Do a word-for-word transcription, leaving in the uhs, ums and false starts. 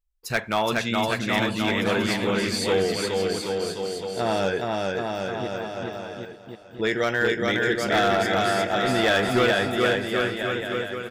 Technology, technology, technology, technology, soul, soul, soul, Blade Runner, Blade Runner, Matrix, uh, uh, in the, uh, yeah, yeah, yeah, yeah, yeah, yeah, yeah.